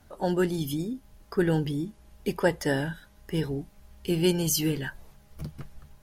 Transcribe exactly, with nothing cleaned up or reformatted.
en Bolivie, Colombie, Équateur, Pérou et Venezuela.